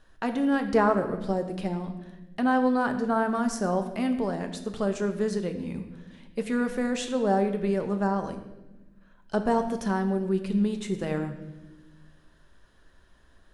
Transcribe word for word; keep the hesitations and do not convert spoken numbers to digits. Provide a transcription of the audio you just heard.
"I do not doubt it," replied the Count, "and I will not deny myself and Blanche the pleasure of visiting you, if your affairs should allow you to be at La Vallée, about the time when we can meet you there."